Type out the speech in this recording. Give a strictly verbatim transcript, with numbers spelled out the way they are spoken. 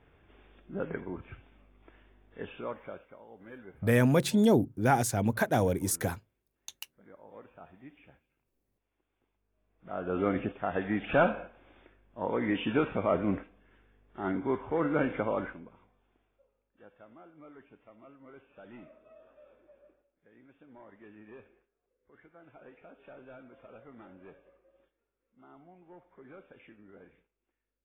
Da yammacin yau za a samu kaɗawar iska. بعد از اونی که تحویل کرد آقا یکی دو تا از اون انگور خوردن که حالشون بخور یتململ که تململ سلیم یعنی مثل مارگریده پشتن حرکت کردن به طرف منزل. مأمون گفت کجا تشریف میبرید؟